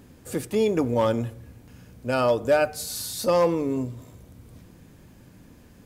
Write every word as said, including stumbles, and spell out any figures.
fifteen to one. Now that's some